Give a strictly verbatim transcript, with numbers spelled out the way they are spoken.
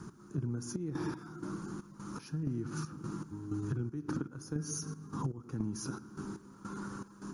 المسيح شايف البيت في الأساس هو كنيسة،